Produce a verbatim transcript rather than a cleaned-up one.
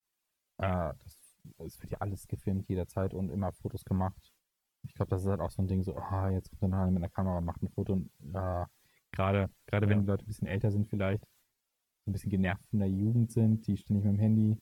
Äh, das, es wird ja alles gefilmt jederzeit und immer Fotos gemacht. Ich glaube, das ist halt auch so ein Ding, so, ah, jetzt kommt dann einer mit einer Kamera, macht ein Foto und ja, gerade, gerade wenn Ja. die Leute ein bisschen älter sind vielleicht, so ein bisschen genervt von der Jugend sind, die ständig mit dem Handy